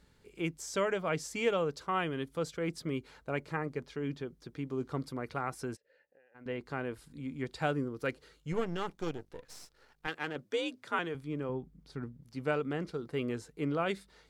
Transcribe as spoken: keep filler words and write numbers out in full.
It's sort of, I see it all the time, and it frustrates me that I can't get through to, to people who come to my classes, and they kind of, you, you're telling them, it's like, you are not good at this. And, and a big kind of, you know, sort of developmental thing is, in life,